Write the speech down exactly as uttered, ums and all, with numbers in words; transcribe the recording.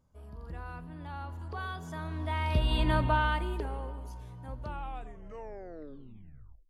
Nobody knows. Nobody knows.